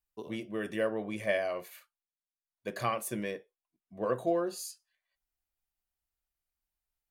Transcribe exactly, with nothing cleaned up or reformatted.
we we're there where we have the consummate workhorse,